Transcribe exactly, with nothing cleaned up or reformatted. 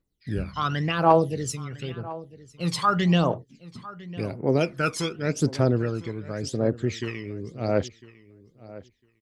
Yeah. Um, and not all of it is in your favor. And it's hard to know. It's hard to know. Yeah. Well, that that's a that's a ton of really good advice, and I appreciate you uh, uh